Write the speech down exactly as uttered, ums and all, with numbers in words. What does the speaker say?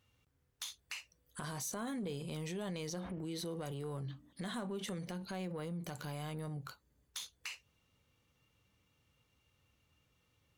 Aha Sande enjura neeza kugwa izooba lyona nahabwekyo mutakayebwayo mutakayanywa muka.